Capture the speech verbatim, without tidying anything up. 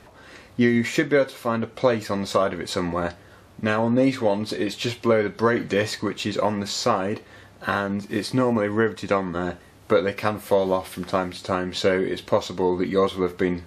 you should be able to find a plate on the side of it somewhere. Now on these ones it's just below the brake disc, which is on the side, and it's normally riveted on there, but they can fall off from time to time, so it's possible that yours will have been